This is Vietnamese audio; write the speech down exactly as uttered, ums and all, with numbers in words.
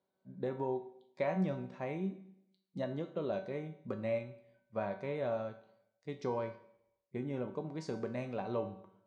Devil cá nhân thấy nhanh nhất đó là cái bình an và cái uh, cái joy, kiểu như là có một cái sự bình an lạ lùng